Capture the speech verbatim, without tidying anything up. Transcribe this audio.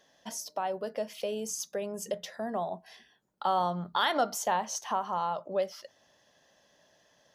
by Wicca Phase Springs Eternal. Um, I'm obsessed, haha, with